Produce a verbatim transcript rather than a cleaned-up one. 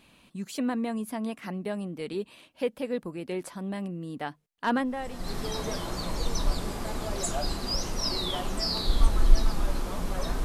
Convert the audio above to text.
육십만 명 이상의 간병인들이 혜택을 보게 될 전망입니다. 아만다 리스